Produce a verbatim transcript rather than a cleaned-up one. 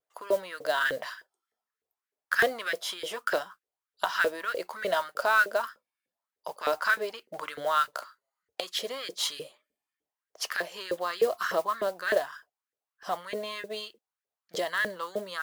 kuriya omu Uganda kandi nibakiijuka aha biro ikumi na mukaaga okwakabiri buri mwaka. Ekiro eki kikaheebwayo ahabw'amagara hamwe n'ebi Janani Luwum